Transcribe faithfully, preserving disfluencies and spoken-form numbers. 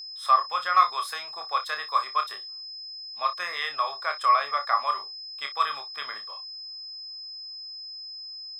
ସର୍ବଜାଣ ଗୋସେଇଁଙ୍କୁ ପଚାରି କହିବ ଯେ ମୋତେ ଏ ନୌକା ଚଳାଇବା କାମରୁ କିପରି ମୁକ୍ତି ମିଳିବ।